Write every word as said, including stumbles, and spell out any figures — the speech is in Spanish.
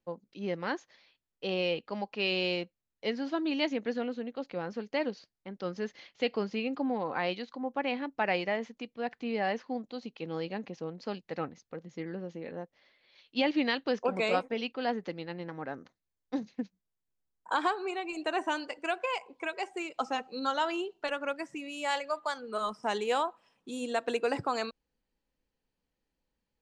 y demás, eh, como que en sus familias siempre son los únicos que van solteros. Entonces se consiguen como a ellos como pareja para ir a ese tipo de actividades juntos y que no digan que son solterones, por decirlo así, ¿verdad? Y al final, pues como toda Ok. película, se terminan enamorando. Ajá, mira qué interesante. Creo que, creo que sí, o sea, no la vi, pero creo que sí vi algo cuando salió y la película es con Emma.